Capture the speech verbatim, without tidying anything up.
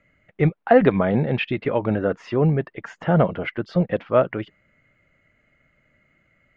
Im Allgemeinen entsteht die Organisation mit externer Unterstützung, etwa durch